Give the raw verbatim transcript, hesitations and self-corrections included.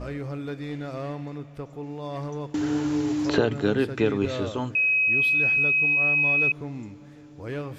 Царь горы, первый сезон.